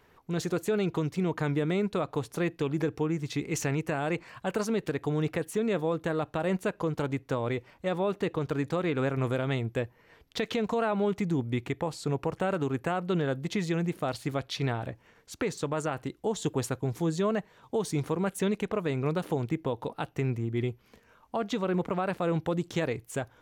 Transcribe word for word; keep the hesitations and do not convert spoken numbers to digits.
Una situazione in continuo cambiamento ha costretto leader politici e sanitari a trasmettere comunicazioni a volte all'apparenza contraddittorie e a volte contraddittorie lo erano veramente. C'è chi ancora ha molti dubbi che possono portare ad un ritardo nella decisione di farsi vaccinare, spesso basati o su questa confusione o su informazioni che provengono da fonti poco attendibili. Oggi vorremmo provare a fare un po' di chiarezza,